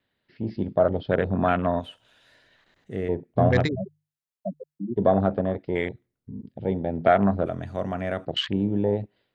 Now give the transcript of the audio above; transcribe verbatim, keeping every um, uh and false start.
difícil para los seres humanos. Eh, vamos a, Competir. vamos a tener que reinventarnos de la mejor manera posible.